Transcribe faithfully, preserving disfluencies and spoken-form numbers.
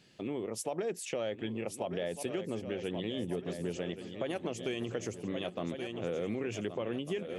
Ну, расслабляется человек или не расслабляется, идет на сближение или не идет на сближение. Понятно, что я не хочу, чтобы меня там э, мурыжили пару недель,